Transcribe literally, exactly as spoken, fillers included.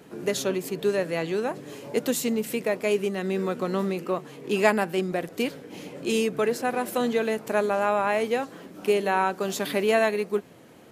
de solicitudes de ayuda. Esto significa que hay dinamismo económico y ganas de invertir, y por esa razón yo les trasladaba a ellos que la Consejería de Agricultura